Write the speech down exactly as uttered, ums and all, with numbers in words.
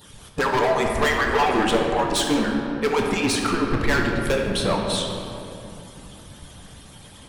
There were only three revolvers on board the schooner, and with these the crew prepared to defend themselves.